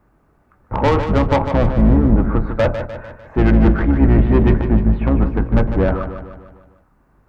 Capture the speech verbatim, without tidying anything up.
Proche d'importantes mines de phosphate, c'est le lieu privilégié d'expédition de cette matière.